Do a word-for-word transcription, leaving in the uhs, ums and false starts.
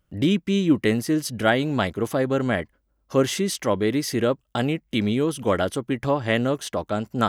DP. Utensils drying microfibre mat, Hershey's strawberry syrup आनी टिमिओस गोडाचो पिठो हे नग स्टॉकांत नात.